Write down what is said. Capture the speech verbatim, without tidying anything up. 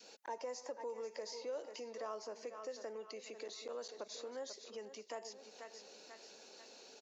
Aquesta publicació tindrà els efectes de notificació a les persones i entitats